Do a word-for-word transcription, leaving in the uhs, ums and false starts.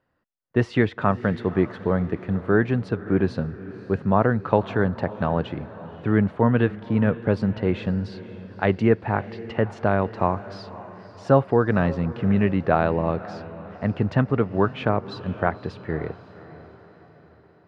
This year's conference will be exploring the convergence of Buddhism with modern culture and technology through informative keynote presentations, idea-packed TED-style talks, self-organizing community dialogues, and contemplative workshops and practice period.